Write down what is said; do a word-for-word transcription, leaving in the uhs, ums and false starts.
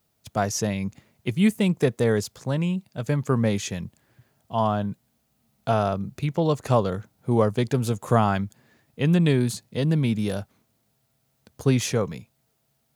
by saying, if you think that there is plenty of information on um, people of color who are victims of crime in the news, in the media, please show me.